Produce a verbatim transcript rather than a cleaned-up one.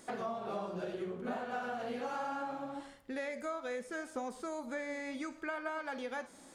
Les gorées se sont sauvés, youpla la la lirette.